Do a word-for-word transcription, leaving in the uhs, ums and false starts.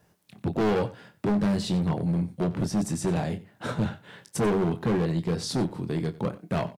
不过不用担心哦，我们我不是只是来呵呵做我个人一个诉苦的一个管道，